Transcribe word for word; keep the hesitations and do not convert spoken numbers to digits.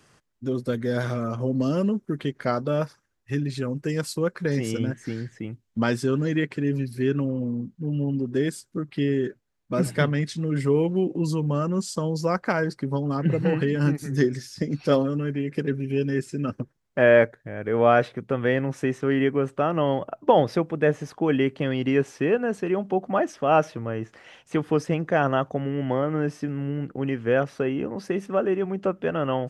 Deus da guerra romano, porque cada religião tem a sua crença, Sim, né? sim, sim. Mas eu não iria querer viver num, num mundo desse, porque basicamente no jogo os humanos são os lacaios que vão lá para morrer antes deles. Então eu não iria querer viver nesse, não. É, cara, eu acho que eu também não sei se eu iria gostar, não. Bom, se eu pudesse escolher quem eu iria ser, né, seria um pouco mais fácil, mas se eu fosse reencarnar como um humano nesse mun- universo aí, eu não sei se valeria muito a pena, não.